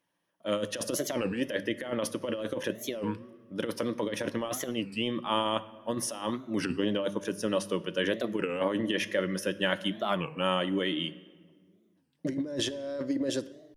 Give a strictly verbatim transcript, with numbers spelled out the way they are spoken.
Často se třeba neblíží taktika, nastupuje daleko před cílem. Na druhou stranu Pogačar to má silný tým a on sám může hodně daleko před cílem nastoupit, takže to bude hodně těžké vymyslet nějaký plán na U A E. Víme, že, víme, že